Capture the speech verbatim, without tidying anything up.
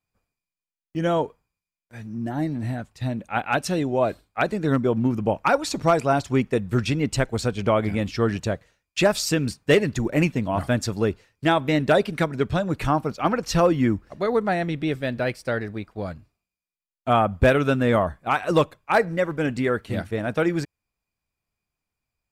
You know, nine and a half, ten. I, I tell you what, I think they're going to be able to move the ball. I was surprised last week that Virginia Tech was such a dog yeah. against Georgia Tech. Jeff Sims, they didn't do anything no. offensively. Now, Van Dyke and company, they're playing with confidence. I'm going to tell you. Where would Miami be if Van Dyke started week one? Uh, better than they are. I, look, I've never been a D'Eriq King yeah. fan. I thought he was